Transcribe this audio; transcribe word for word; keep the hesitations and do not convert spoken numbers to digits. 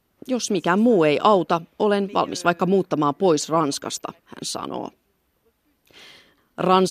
Jos mikään muu ei auta, olen valmis vaikka muuttamaan pois Ranskasta, hän sanoo. Rans-